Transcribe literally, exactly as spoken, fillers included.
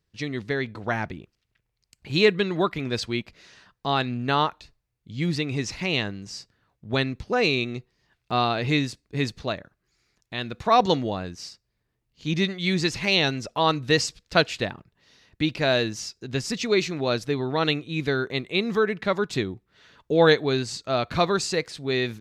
Junior very grabby. He had been working this week on not using his hands when playing uh, his his player. And the problem was he didn't use his hands on this touchdown because the situation was they were running either an inverted cover two or it was uh, cover six with